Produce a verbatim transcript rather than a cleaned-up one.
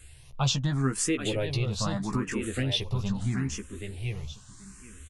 I should never have said what I did if I had thought your friendship was inherent.